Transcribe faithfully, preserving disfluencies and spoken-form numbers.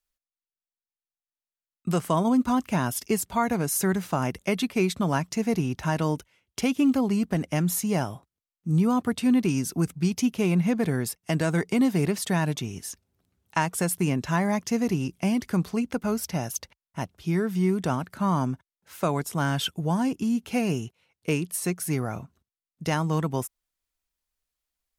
The following podcast is part of a certified educational activity titled Taking the Leap in M C L, New Opportunities with B T K Inhibitors and Other Innovative Strategies. Access the entire activity and complete the post-test at peerview.com forward slash YEK860. Downloadable.